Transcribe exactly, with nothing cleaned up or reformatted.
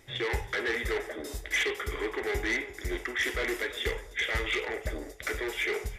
Analyse en cours. Choc recommandé. Ne touchez pas le patient. Charge en cours. Attention.